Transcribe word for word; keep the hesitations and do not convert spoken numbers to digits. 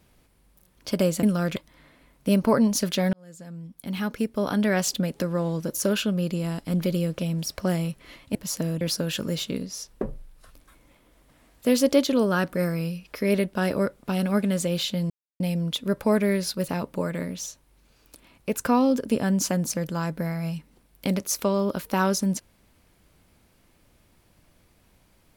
Today's larger the importance of journalism and how people underestimate the role that social media and video games play in episode or social issues. There's a digital library created by or, by an organization named Reporters Without Borders. It's called the Uncensored Library, and it's full of thousands